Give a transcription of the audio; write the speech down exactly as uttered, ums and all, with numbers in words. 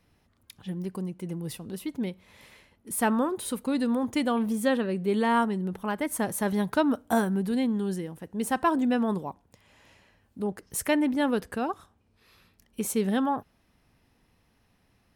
Je vais me déconnecter d'émotions de suite, mais ça monte, sauf qu'au lieu de monter dans le visage avec des larmes et de me prendre la tête, ça, ça vient comme euh, me donner une nausée en fait. Mais ça part du même endroit. Donc, scannez bien votre corps et c'est vraiment